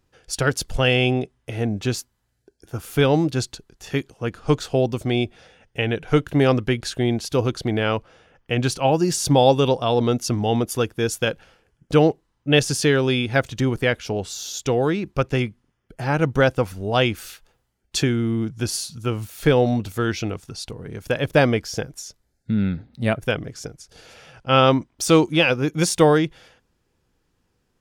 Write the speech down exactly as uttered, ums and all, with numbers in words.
starts playing, and just the film just t- like hooks hold of me, and it hooked me on the big screen, still hooks me now. And just all these small little elements and moments like this that don't necessarily have to do with the actual story, but they add a breath of life to this the filmed version of the story, if that if that makes sense. Mm, yeah, if that makes sense. Um, so yeah, th- this story,